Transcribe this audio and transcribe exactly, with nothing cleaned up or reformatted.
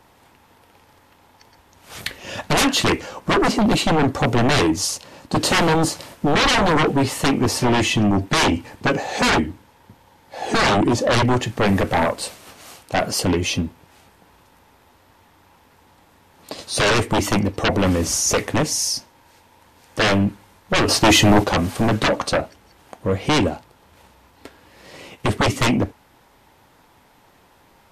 And actually, what we think the human problem is determines not only what we think the solution will be, but who, who is able to bring about that solution. So if we think the problem is sickness, then, well, the solution will come from a doctor or a healer. If we think the